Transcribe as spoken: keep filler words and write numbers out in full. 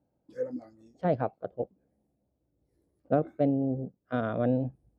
ใช้ลำรางนี้ใช่ครับกระทบแล้วเป็นอ่ามัน